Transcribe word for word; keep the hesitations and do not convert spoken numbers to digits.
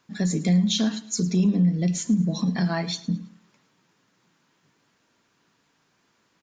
Präsidentschaft zudem in den letzten Wochen erreichten.